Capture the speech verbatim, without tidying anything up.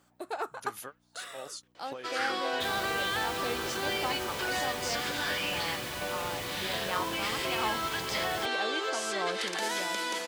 The verse also plays. Ok, nó phải tiếp câu hỏi xong cho chị là uh, nhầm nó nhau. Giải quyết xong rồi thì bây giờ